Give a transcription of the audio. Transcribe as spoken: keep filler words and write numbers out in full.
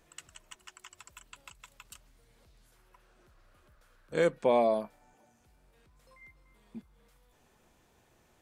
Epa.